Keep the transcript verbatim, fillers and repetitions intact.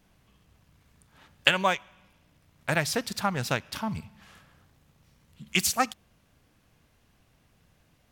And I'm like, and I said to Tommy, I was like, Tommy, it's like